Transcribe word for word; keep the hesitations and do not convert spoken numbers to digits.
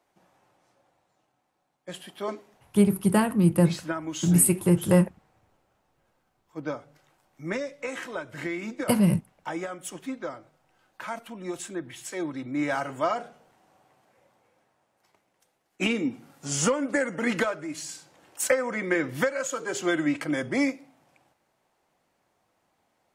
Gelip gider miydin bisikletle? Evet. იმ ზონდერ ბრიგადის წევრი მე ვერასოდეს ვერ ვიქნები